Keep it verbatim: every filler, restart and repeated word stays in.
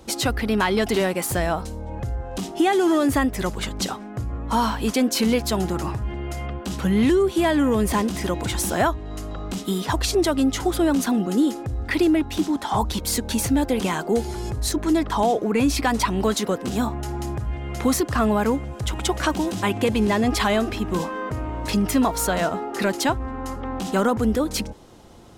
모이스처 크림 알려드려야겠어요. 히알루론산 들어보셨죠? 아, 이젠 질릴 정도로. 블루 히알루론산 들어보셨어요? 이 혁신적인 초소형 성분이 크림을 피부 더 깊숙이 스며들게 하고 수분을 더 오랜 시간 잠궈주거든요. 보습 강화로 촉촉하고 맑게 빛나는 자연 피부. 빈틈없어요. 그렇죠? 여러분도 직